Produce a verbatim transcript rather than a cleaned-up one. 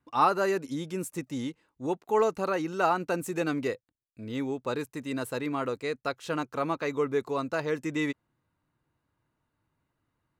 ಆದಾಯದ್ ಈಗಿನ್ ಸ್ಥಿತಿ ಒಪ್ಕೊಳೋ ಥರ ಇಲ್ಲ ಅಂತನ್ಸಿದೆ ನಮ್ಗೆ. ನೀವು ಪರಿಸ್ಥಿತಿನ ಸರಿ ಮಾಡೋಕೆ ತಕ್ಷಣ ಕ್ರಮ ಕೈಗೊಳ್ಬೇಕು ಅಂತ ಹೇಳ್ತಿದೀವಿ.